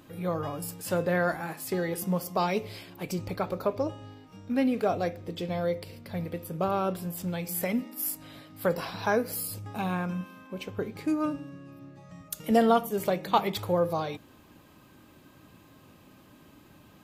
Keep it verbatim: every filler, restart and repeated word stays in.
euros. So they're a serious must buy. I did pick up a couple. And then you've got like the generic kind of bits and bobs and some nice scents for the house, um, which are pretty cool. And then lots of this like cottagecore vibe.